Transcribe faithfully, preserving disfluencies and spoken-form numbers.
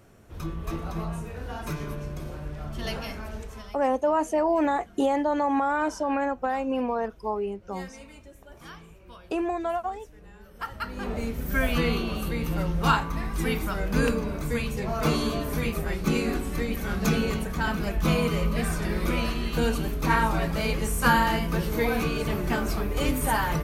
Ok, yo te voy a hacer una yéndonos más o menos por ahí mismo del COVID, entonces. Inmunológico. Free, free from what? Free from who? Free to be, free for you, free from me. It's a complicated history. Those with power, they decide, but freedom comes from inside.